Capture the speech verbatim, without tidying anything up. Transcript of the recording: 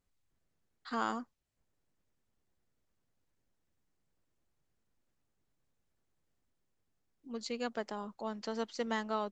हाँ। मुझे क्या पता कौन सा सबसे महंगा हो।